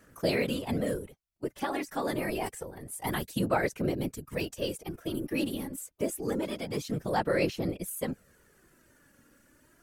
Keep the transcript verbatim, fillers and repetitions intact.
clarity, and mood. With Keller's culinary excellence and I Q Bar's commitment to great taste and clean ingredients, this limited edition collaboration is simple.